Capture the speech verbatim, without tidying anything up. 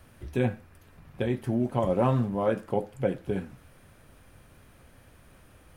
De to karene var et godt beite.